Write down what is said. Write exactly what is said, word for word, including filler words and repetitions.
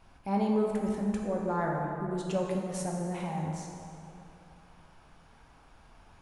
Annie moved with him toward Lyra, who was joking with some of the hands.